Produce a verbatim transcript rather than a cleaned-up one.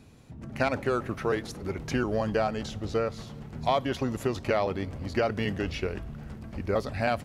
The kind of character traits that a tier one guy needs to possess, obviously the physicality. He's got to be in good shape. He doesn't have